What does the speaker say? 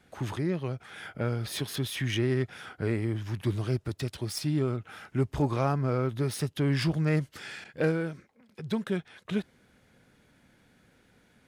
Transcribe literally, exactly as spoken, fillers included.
couvrir, heu heu, sur ce sujet et vous donnerez peut-être aussi, heu, le programme, heu, de cette journée. Heu, donc heu, Clo